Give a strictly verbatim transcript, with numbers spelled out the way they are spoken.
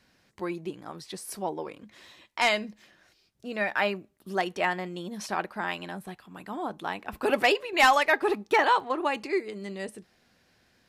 breathing. I was just swallowing. And, you know, I laid down and Nina started crying and I was like, oh my God, like I've got a baby now. Like I've got to get up. What do I do? And the nurse said,